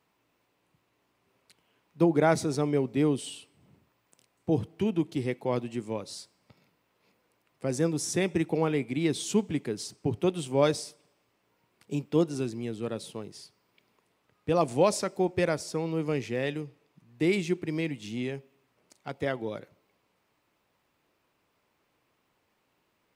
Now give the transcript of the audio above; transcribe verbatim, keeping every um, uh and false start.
Dou graças ao meu Deus por tudo o que recordo de vós, fazendo sempre com alegria súplicas por todos vós em todas as minhas orações, pela vossa cooperação no Evangelho, desde o primeiro dia até agora.